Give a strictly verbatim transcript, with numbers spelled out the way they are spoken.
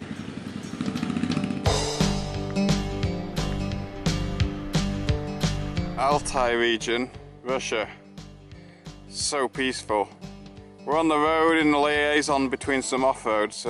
Altai region, Russia. So peaceful. We're on the road in the liaison between some off-roads.